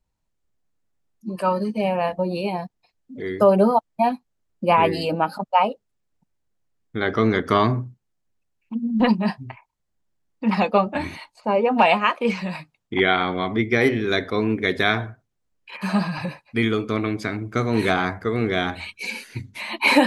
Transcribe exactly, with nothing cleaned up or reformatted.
Câu tiếp theo là câu gì à? Ừ, Tôi đúng không nhá? Gà ừ, gì mà không gáy? là con gà con. Là con, sao giống bài hát vậy? Gà mà biết gáy là con gà cha. Đi lon ton nông sản có con gà, có con gà.